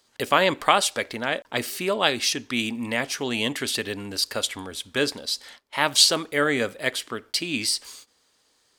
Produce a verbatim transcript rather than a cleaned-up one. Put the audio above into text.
If I am prospecting, I, I feel I should be naturally interested in this customer's business, have some area of expertise